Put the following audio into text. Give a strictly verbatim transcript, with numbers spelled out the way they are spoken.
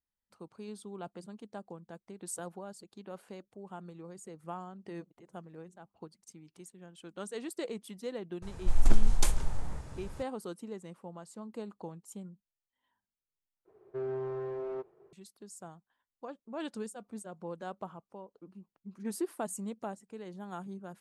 entreprise ou la personne qui t'a contacté de savoir ce qu'il doit faire pour améliorer ses ventes, peut-être améliorer sa productivité, ce genre de choses. Donc, c'est juste étudier les données et dire et faire ressortir les informations qu'elles contiennent. Juste ça. Moi, moi j'ai trouvé ça plus abordable par rapport. Je suis fascinée par ce que les gens arrivent à